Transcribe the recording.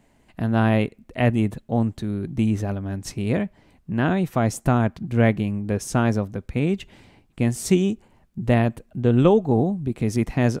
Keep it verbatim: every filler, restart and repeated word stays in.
and I add it onto these elements here. Now if I start dragging the size of the page, you can see that the logo, because it has